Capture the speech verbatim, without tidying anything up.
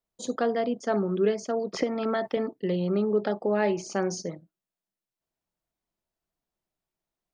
sukaldaritza mundura ezagutzen ematen lehenengotakoa izan zen.